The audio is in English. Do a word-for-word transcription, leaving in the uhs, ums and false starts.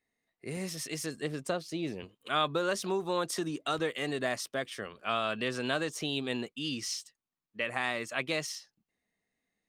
It's just, it's a, it's a tough season. Uh, but let's move on to the other end of that spectrum. Uh, there's another team in the East that has, I guess,